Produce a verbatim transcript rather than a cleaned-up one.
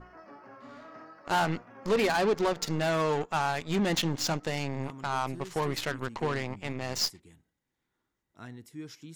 Um, Lydia, I would love to know, uh, you mentioned something um, before we started recording in this.